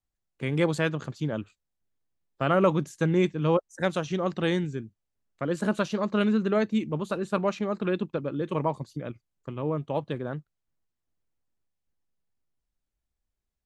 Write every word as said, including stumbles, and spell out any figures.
كان جايبه ساعتها ب خمسين ألف. فانا لو كنت استنيت اللي هو اس خمسة وعشرين الترا ينزل، فالاس خمسة وعشرين الترا نزل دلوقتي، ببص على الاس اربعة وعشرين الترا لقيته بتبقى لقيته ب اربعة وخمسين ألف. فاللي هو انتوا عبط يا جدعان.